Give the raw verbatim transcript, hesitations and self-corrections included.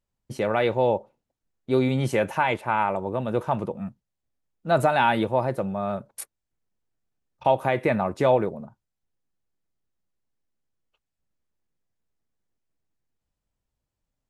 写出来以后，由于你写的太差了，我根本就看不懂。那咱俩以后还怎么抛开电脑交流呢？